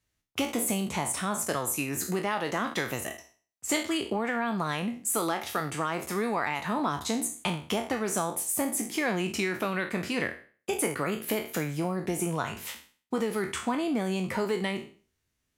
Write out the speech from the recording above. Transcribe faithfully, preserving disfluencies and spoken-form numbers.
Get the same test hospitals use without a doctor visit. Simply order online, select from drive-through or at-home options, and get the results sent securely to your phone or computer. It's a great fit for your busy life. With over twenty million COVID nineteen